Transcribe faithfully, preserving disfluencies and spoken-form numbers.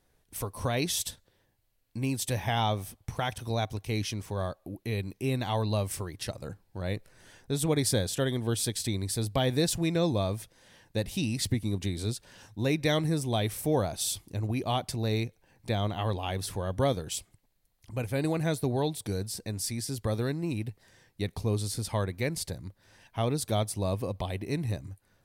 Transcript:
for Christ needs to have practical application for our in in our love for each other, right? This is what he says, starting in verse sixteen. He says, "By this we know love, that he," speaking of Jesus, "laid down his life for us, and we ought to lay down our lives for our brothers. But if anyone has the world's goods and sees his brother in need, yet closes his heart against him, how does God's love abide in him?